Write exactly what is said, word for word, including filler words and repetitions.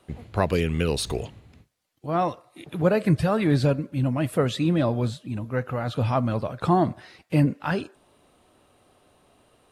probably in middle school. Well, what I can tell you is that, you know, my first email was, you know, greg carrasco hotmail dot com. And I,